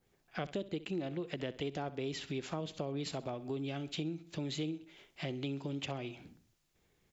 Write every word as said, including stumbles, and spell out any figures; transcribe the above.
After taking a look at the database, we found stories about Goh Yihan, Thong Soon and Lee Khoon Choy.